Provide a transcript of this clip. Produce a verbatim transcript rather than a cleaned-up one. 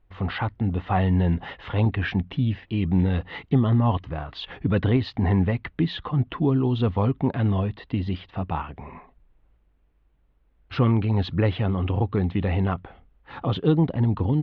von schattenbefallenen fränkischen Tiefebene immer nordwärts, über Dresden hinweg, bis konturlose Wolken erneut die Sicht verbargen. Schon ging es blechern und ruckelnd wieder hinab. Aus irgendeinem Grund